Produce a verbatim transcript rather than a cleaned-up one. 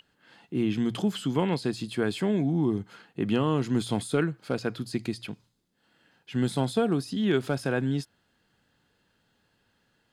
Et je me trouve souvent dans cette situation où euh, eh bien, je me sens seul face à toutes ces questions. Je me sens seul aussi euh, face à l'administration.